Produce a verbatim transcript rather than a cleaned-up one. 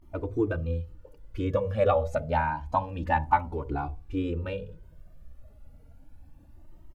แล้วก็พูดแบบนี้พี่ต้องให้เราสัญญาต้องมีการตั้งกฎแล้วพี่ไม่